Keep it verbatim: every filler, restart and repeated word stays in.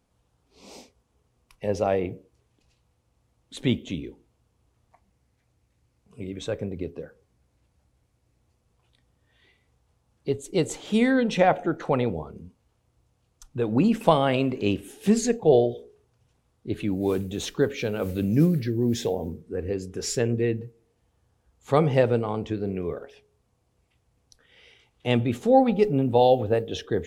as I speak to you. I'll give you a second to get there. It's, it's here in chapter twenty-one that we find a physical, if you would, description of the new Jerusalem that has descended from heaven onto the new earth. And before we get involved with that description,